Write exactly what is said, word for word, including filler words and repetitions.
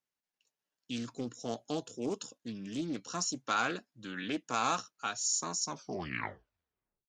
Il comprend entre autres une ligne principale de Lépare à Saint-Symphorien.